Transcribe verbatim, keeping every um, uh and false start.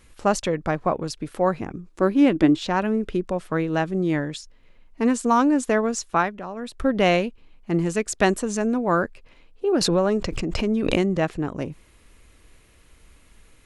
flustered by what was before him, for he had been shadowing people for eleven years, and as long as there was five dollars per day and his expenses in the work, he was willing to continue indefinitely.